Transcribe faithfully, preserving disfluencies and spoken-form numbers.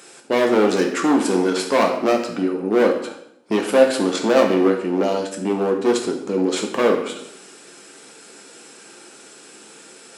While there is a truth in this thought not to be overlooked, the effects must now be recognized to be more distant than was supposed.